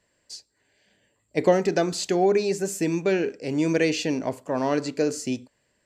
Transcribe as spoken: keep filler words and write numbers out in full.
According to them, story is the simple enumeration of chronological sequence